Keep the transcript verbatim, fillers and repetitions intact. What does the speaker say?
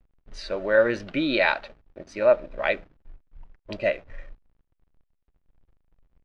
So where is B at? It's the eleventh, right? Okay.